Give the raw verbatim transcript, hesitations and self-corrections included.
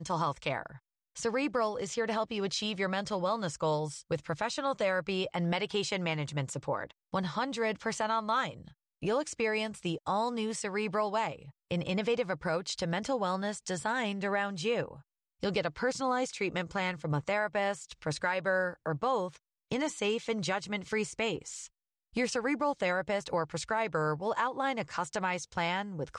mental health care. Cerebral is here to help you achieve your mental wellness goals with professional therapy and medication management support. one hundred percent online. You'll experience the all-new Cerebral Way, an innovative approach to mental wellness designed around you. You'll get a personalized treatment plan from a therapist, prescriber, or both in a safe and judgment-free space. Your Cerebral therapist or prescriber will outline a customized plan with